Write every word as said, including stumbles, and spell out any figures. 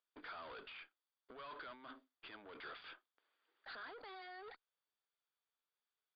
College. Welcome, Kim Woodruff. Hi there.